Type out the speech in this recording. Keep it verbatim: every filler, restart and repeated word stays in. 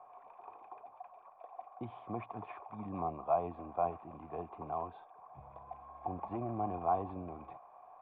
Ich möchte als Spielmann reisen weit in die Welt hinaus und singen meine Weisen und